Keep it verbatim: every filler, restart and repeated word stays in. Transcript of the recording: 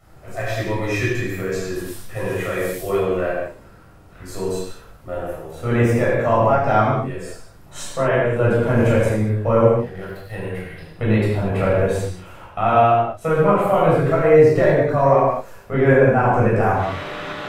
Actually, what we should do first is penetrate, oil that exhaust manifold. So we need to get the car back down. Yes. Spray it with loads of penetrating oil. Yeah, we have to penetrate it. We need to penetrate this. Uh, so as much fun as it is getting the car up, we're going to now put it down.